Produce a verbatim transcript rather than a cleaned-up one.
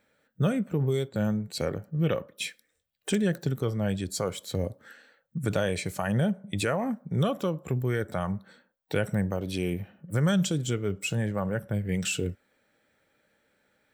No i próbuje ten cel wyrobić. Czyli jak tylko znajdzie coś, co wydaje się fajne i działa, no to próbuje tam to jak najbardziej wymęczyć, żeby przynieść wam jak największy